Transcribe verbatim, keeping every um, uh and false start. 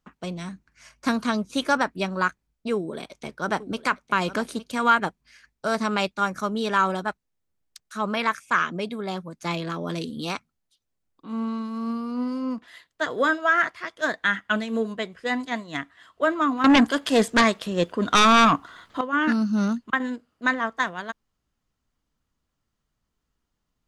ไปนะทั้งทั้งที่ก็แบบยังรักอยู่แหละแต่ก็แบบไม่กลับไปก็คิดแค่ว่าแบบเออทำไมตอนเขามีเราแล้วแบบเขาไม่รักษาไม่ดูแลหัวใจเราอะไรอย่างเงี้ยอืมแต่อ้วนว่าถ้าเกิดอะเอาในมุมเป็นเพื่อนกันเนี่ยอ้วนมองว่ามันก็เคส บาย เคสคุณอ้อเพราะว่าอือฮึมันมันแล้วแต่ว่าเรา